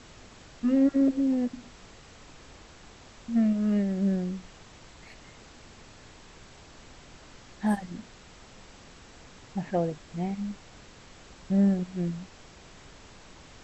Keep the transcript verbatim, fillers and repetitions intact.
うーん。うんうんうん。はい。ま、そうですね。うんうん。